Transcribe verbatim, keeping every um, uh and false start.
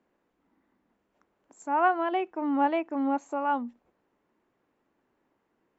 Салам алейкум, алейкум ассалам.